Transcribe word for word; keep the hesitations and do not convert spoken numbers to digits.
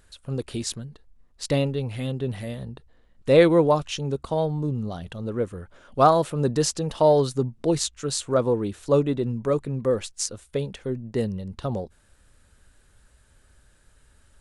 from the casement, standing hand in hand. They were watching the calm moonlight on the river, while from the distant halls the boisterous revelry floated in broken bursts of faint-heard din and tumult.